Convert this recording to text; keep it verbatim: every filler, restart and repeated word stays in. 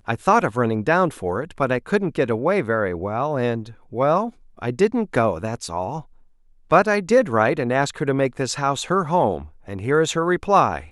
I thought of running down for it, but I couldn't get away very well, and, well, I didn't go, that's all. But I did write and ask her to make this house her home, and here is her reply.